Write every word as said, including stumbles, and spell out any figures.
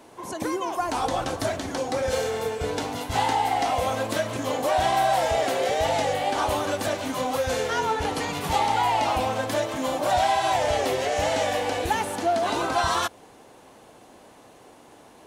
So you were right. I want to take you away. Hey. I want to take you away. I want to take you away. I want to take you away. I want to take you away. Let's go.